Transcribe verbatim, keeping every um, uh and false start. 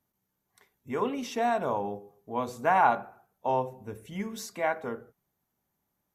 The only shadow was that of the few scattered